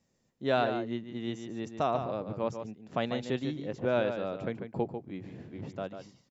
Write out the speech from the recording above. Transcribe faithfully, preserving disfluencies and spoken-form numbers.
Yeah, it, it, it is it is tough uh, because in financially as well as uh, trying to cope with with studies.